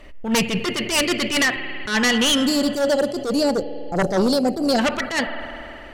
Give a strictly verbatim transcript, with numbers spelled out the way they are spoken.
உன்னை திட்டு திட்டு என்று திட்டினார். ஆனால் நீ இங்கே இருக்கிறது அவருக்கு தெரியாது. அவர் கையிலே மட்டும் நீ அகப்பட்டால்